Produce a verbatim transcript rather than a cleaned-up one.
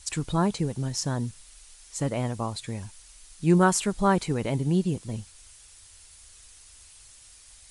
"Reply to it, my son," said Anne of Austria. "You must reply to it, and immediately."